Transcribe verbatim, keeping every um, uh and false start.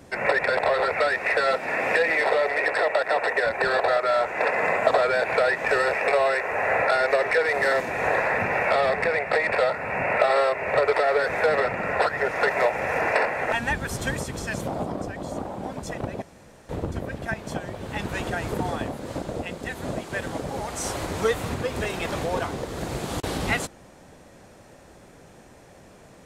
P K five S H, uh, yeah, you've, um, you've come back up again. You're about uh, about S eight to S nine, and I'm getting um, uh, I'm getting Peter um, at about S seven. Pretty good signal. And that was two successful contacts on ten meg to V K two and V K five, and definitely better reports with me being in the water. As